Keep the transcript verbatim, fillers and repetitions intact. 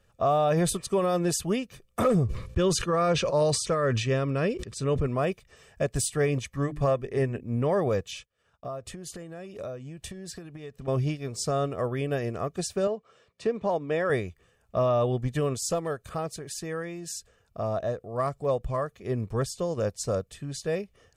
Uh, here's what's going on this week. Bill's Garage All-Star Jam Night. It's an open mic at the Strange Brew Pub in Norwich. Uh, Tuesday night, uh, U two is going to be at the Mohegan Sun Arena in Uncasville. Tim Palmieri uh, will be doing a summer concert series uh, at Rockwell Park in Bristol. That's uh, Tuesday.